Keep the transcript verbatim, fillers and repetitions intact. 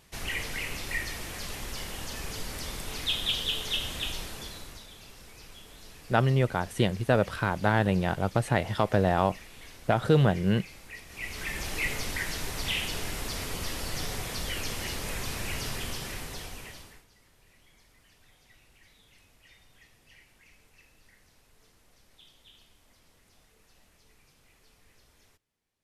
แล้วมันมีโอกาสเสี่ยงที่จะแบบขาดได้อะไรเงี้ยแล้วก็ใส่ให้เขาไปแล้วแล้วคือเหมือน